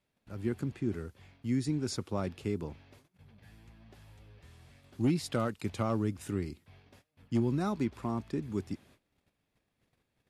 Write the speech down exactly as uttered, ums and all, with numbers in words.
of your computer using the supplied cable. Restart Guitar Rig three. You will now be prompted with the